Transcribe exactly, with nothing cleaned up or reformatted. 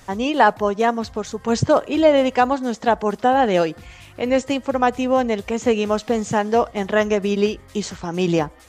Dani, la apoyamos por supuesto y le dedicamos nuestra portada de hoy, en este informativo en el que seguimos pensando en Renge Billy y su familia.